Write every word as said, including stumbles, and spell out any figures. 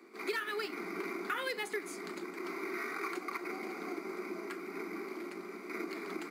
Get out of my way! Out of my way, bastards!